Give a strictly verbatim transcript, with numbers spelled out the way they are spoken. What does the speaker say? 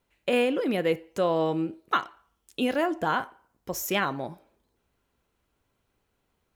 E lui mi ha detto: "Ma in realtà possiamo".